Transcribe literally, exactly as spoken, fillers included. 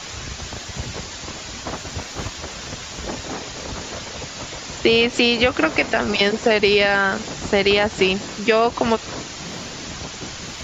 Sí, sí, yo creo que también sería, sería así. Yo como